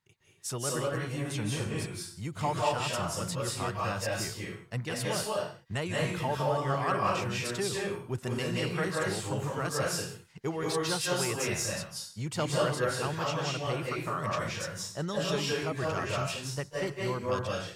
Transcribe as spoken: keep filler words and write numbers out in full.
Celebrity, Celebrity interviews or news. news. You call you the shots on what's in your podcast queue. And guess, and guess what? what? Now you now can call them on your auto insurance, insurance too with the Name Your Price tool from Progressive. Progressive. It works, it works just, just the way it sounds. sounds. You tell, you tell Progressive how much you want to pay for car insurance, and they'll show you coverage options that fit your budget.